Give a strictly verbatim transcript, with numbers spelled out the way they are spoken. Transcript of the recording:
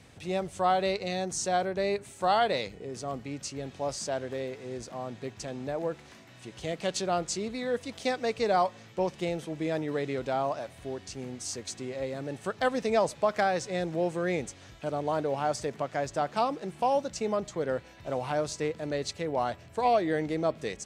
p m Friday and Saturday. Friday is on B T N Plus. Saturday is on Big Ten Network. If you can't catch it on T V or if you can't make it out, both games will be on your radio dial at fourteen sixty A M. And for everything else, Buckeyes and Wolverines, head online to ohio state buckeyes dot com and follow the team on Twitter at Ohio State M H K Y for all your in-game updates.